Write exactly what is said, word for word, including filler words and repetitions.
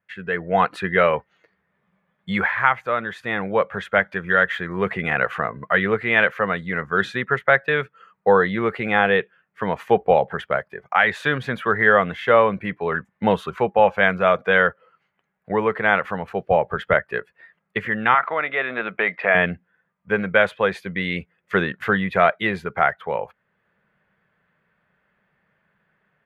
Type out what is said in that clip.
should they want to go? You have to understand what perspective you're actually looking at it from. Are you looking at it from a university perspective, or are you looking at it from a football perspective? I assume since we're here on the show and people are mostly football fans out there, we're looking at it from a football perspective. If you're not going to get into the Big Ten, then the best place to be for the for Utah is the Pac twelve.